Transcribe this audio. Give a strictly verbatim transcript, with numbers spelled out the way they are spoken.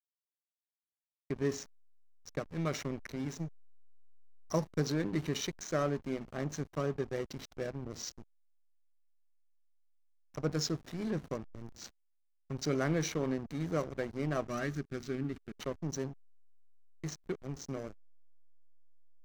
Gewiss, es gab immer schon Krisen, auch persönliche Schicksale, die im Einzelfall bewältigt werden mussten. Aber dass so viele von uns und so lange schon in dieser oder jener Weise persönlich betroffen sind, ist für uns neu.